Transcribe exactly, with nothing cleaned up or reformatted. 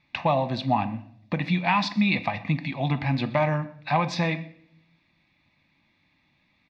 twelve is one. But if you ask me if I think the older pens are better, I would say